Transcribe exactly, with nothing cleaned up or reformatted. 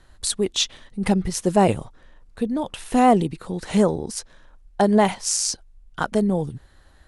which encompass the Vale, could not fairly be called hills, unless at their northern